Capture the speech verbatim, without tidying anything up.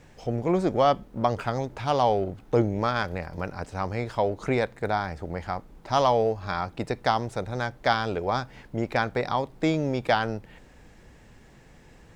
ผมก็รู้สึกว่าบางครั้งถ้าเราตึงมากเนี่ยมันอาจจะทำให้เขาเครียดก็ได้ถูกไหมครับถ้าเราหากิจกรรมสันทนาการหรือว่ามีการไปเอาท์ติ้งมีการ